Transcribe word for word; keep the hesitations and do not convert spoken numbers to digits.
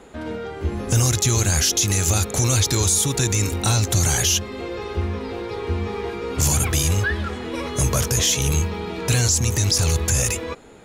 În orice oraș, cineva cunoaște o sută din alt oraș. Vorbim, împărtășim, transmitem salutări.